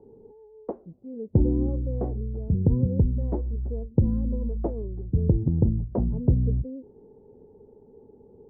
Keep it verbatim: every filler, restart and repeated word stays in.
You a strawberry, I want it back. You kept time on my shoulders, baby. I miss the beat.